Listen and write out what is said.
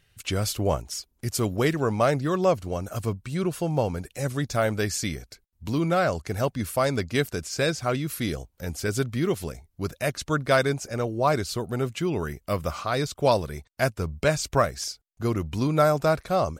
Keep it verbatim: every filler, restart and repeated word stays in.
just once. It's a way to remind your loved one of a beautiful moment every time they see it. Blue Nile can help you find the gift that says how you feel and says it beautifully, with expert guidance and a wide assortment of jewelry of the highest quality at the best price. Go to Blue Nile dot com